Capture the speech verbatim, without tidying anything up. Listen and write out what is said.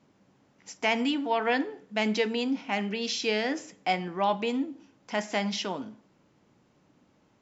Stanley Warren Benjamin Henry Sheares and Robin Tessensohn